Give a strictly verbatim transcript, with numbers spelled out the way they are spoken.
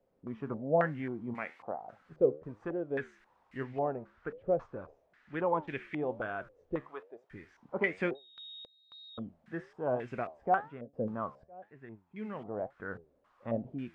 We should have warned you, you might cry. So consider this your warning, but trust us. We don't want you to feel bad. Stick with this piece. Okay, so um, this uh, is about Scott Janssen. Now, Scott is a funeral director, and he